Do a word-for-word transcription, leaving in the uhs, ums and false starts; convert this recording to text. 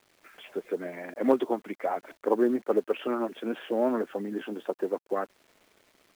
la situazione è molto complicata, problemi per le persone non ce ne sono, le famiglie sono state evacuate